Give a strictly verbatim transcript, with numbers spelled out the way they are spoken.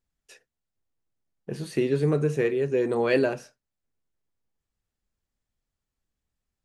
Eso sí, yo soy más de series, de novelas.